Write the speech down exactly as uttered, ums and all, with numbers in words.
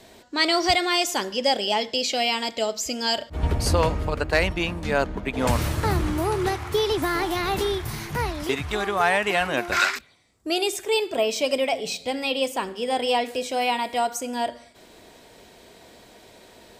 മനോഹരമായ സംഗീത reality ഷോയാണ് top singer. So for the time being we are putting you on. ശരിക്കും ഒരു വായാടിയാണ് കേട്ടോ. Mini screen പ്രേക്ഷകരുടെ ഇഷ്ടം നേടിയ സംഗീത റിയാലിറ്റി ഷോയാണ് ടോപ്പ് സിംഗർ.